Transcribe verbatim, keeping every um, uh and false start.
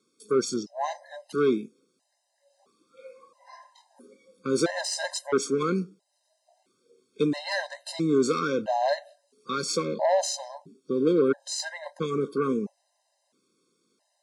verses one and three. Isaiah six, verse one. In the year that King Uzziah died, I saw also the Lord sitting upon a throne,